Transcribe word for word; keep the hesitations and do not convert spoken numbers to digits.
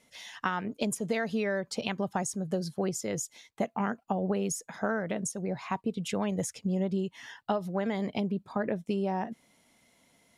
Um, and so they're here to amplify some of those voices that aren't always heard. And so we are happy to join this community of women and be part of the uh,